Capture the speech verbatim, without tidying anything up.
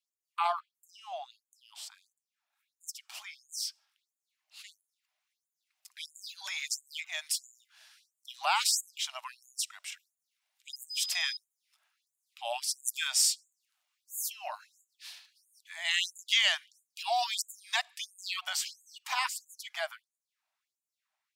Our only, you'll say. Please. It leads into the last section of our scripture. Verse ten. Paul says this. For. And again, Paul is connecting this passage together.